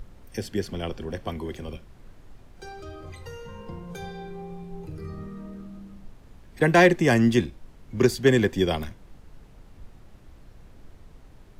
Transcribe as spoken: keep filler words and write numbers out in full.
S B S മലയാളത്തിലൂടെ പങ്കുവയ്ക്കുന്നത്. രണ്ടായിരത്തി അഞ്ചിൽ ബ്രിസ്ബനിലെത്തിയതാണ്.